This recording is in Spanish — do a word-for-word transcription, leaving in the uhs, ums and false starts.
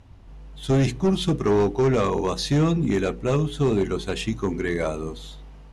Su discurso provocó la ovación y el aplauso de los allí congregados.